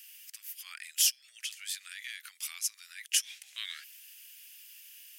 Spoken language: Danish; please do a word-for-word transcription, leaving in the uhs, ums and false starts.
fra en sugemotor, hvis den er ikke kompressor, den er ikke turbo. Nej, nej.